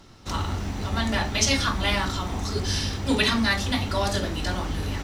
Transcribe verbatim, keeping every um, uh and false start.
แล้วมันแบบไม่ใช่ครั้งแรกค่ะหมอคือหนูไปทำงานที่ไหนก็เจอแบบนี้ตลอดเลย